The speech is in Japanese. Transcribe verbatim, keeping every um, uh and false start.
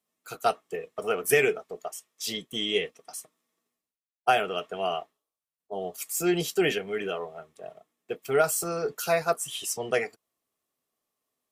かかって、例えばゼルダとかさ、ジーティーエー とかさ、ああいうのとかってまあ、もう普通に一人じゃ無理だろうな、みたいな。で、プラス開発費そんだけ